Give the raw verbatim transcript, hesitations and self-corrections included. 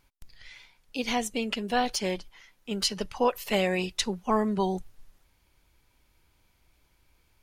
It has been converted into the port ferry to Warrnambool.